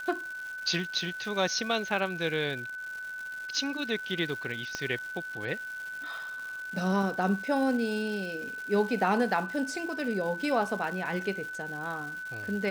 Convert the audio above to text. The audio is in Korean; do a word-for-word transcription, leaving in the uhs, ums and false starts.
질, 질투가 심한 사람들은 친구들끼리도 그런 입술에 뽀뽀해? 나 남편이 여기 나는 남편 친구들이 여기 와서 많이 알게 됐잖아. 어. 근데